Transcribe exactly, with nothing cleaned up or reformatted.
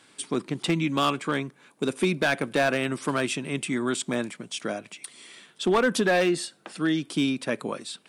with continued monitoring with a feedback of data and information into your risk management strategy. So what are today's three key takeaways?